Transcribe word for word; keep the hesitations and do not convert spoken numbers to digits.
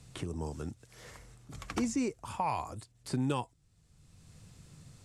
moment. Is it hard to not